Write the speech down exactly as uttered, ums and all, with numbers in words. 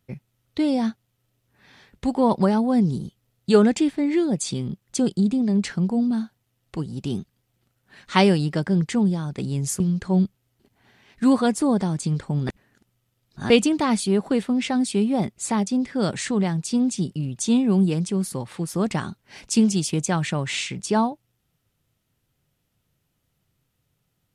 对呀。不过我要问你，有了这份热情，就一定能成功吗？不一定。还有一个更重要的因素，精通。如何做到精通呢？北京大学汇丰商学院萨金特数量经济与金融研究所副所长、经济学教授史娇